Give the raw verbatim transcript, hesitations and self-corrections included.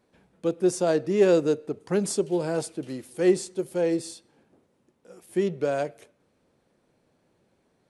But this idea that the principal has to be face-to-face feedback